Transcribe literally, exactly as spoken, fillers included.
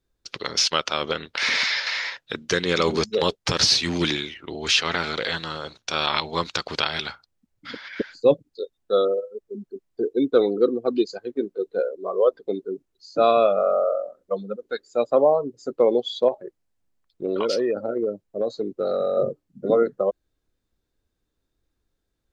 سمعت تعبان. الدنيا لو بالظبط. بتمطر سيول والشوارع غرقانة، انت عوامتك وتعالى. بالظبط. انت كنت بت- انت من غير ما حد يصحيك، انت ت- مع الوقت كنت الساعة، لو مدرستك الساعة سبعة انت ستة ونص صاحي من غير حصل. أي حاجة. خلاص انت دماغك